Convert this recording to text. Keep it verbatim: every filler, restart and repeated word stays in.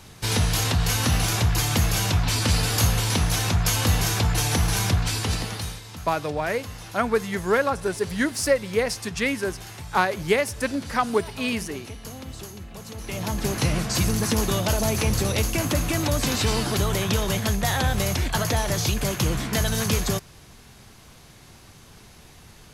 By the way, I don't know whether you've realized this, if you've said yes to Jesus, uh, yes didn't come with easy.